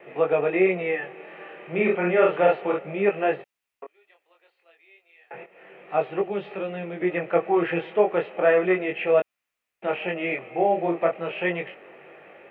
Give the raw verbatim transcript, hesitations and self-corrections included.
благоволение, мир принес Господь мир на землю, людям благословение. А с другой стороны, мы видим, какую жестокость проявления человека по отношению к Богу и по отношению к